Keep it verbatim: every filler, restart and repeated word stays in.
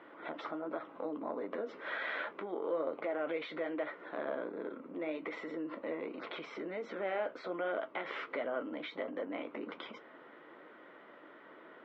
həbsxanada olmalıydınız. Bu ə, qərarı eşidəndə ə, nə idi sizin ə, ilk hissiniz və sonra əfv qərarını eşidəndə nə idi ilk hissiniz?